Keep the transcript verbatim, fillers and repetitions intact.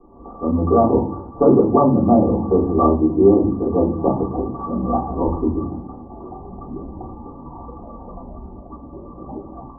on the gravel, so that when the male fertilizes the eggs, they don't suffocate from lack of oxygen.